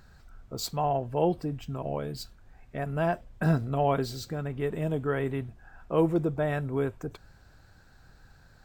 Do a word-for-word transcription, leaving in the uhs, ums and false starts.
a small voltage noise, and that noise is going to get integrated over the bandwidth.